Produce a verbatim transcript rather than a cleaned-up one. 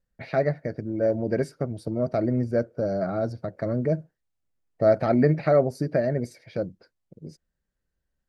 حاجة كانت المدرسة كانت مصممة تعلمني ازاي أت- أعزف على الكمانجا. فتعلمت حاجة بسيطة يعني، بس فشلت.